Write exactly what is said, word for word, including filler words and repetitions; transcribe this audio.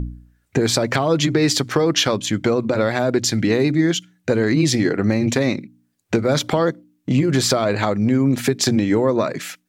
Their psychology-based approach helps you build better habits and behaviors that are easier to maintain. The best part? You decide how Noom fits into your life.